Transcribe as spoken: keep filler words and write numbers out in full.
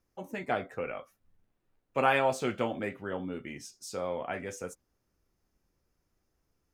don't think I could have. But I also don't make real movies, so I guess that's...